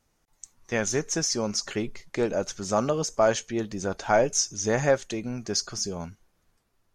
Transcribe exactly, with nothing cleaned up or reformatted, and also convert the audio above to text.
Der Sezessionskrieg gilt als besonderes Beispiel dieser teils sehr heftigen Diskussion.